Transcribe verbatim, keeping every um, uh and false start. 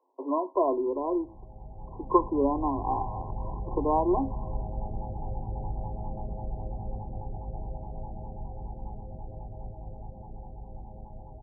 ¿no? Para liberar y si consideran a, a crearla.